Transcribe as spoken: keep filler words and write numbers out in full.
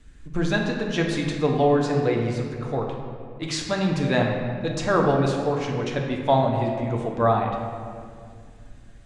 He presented the gypsy to the lords and ladies of the court, explaining to them the terrible misfortune which had befallen his beautiful bride.